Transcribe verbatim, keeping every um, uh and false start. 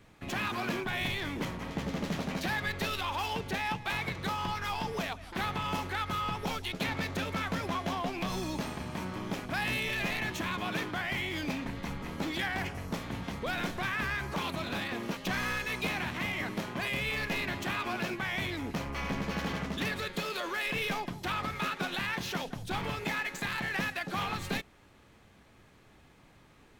Traveling band, take me to the hotel, back and gone, oh well. Come on, come on, won't you get me to my room? I won't move, playing in a traveling band, yeah. Well, I'm flying across the land, trying to get a hand, playing in a traveling band. Listen to the radio, talking about the last show. Someone got excited, had to call a station.